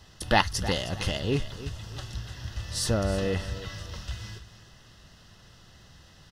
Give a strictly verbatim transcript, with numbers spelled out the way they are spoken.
back to there, okay. So